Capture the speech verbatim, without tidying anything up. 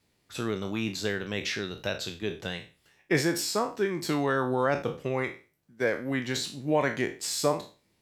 through in the weeds there to make sure that that's a good thing. Is it something to where we're at the point that we just want to get some